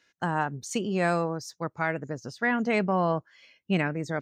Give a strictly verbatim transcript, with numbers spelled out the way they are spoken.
um, C E Os were part of the Business Roundtable. You know, these are